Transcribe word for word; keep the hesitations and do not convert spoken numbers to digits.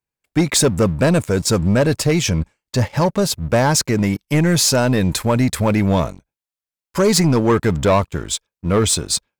speaks of the benefits of meditation to help us bask in the inner sun in twenty twenty-one, praising the work of doctors, nurses,